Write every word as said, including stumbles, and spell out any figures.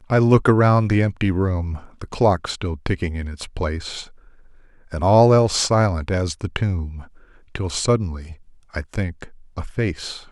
I look around the empty room, the clock still ticking in its place, and all else silent as the tomb, till suddenly I think a face.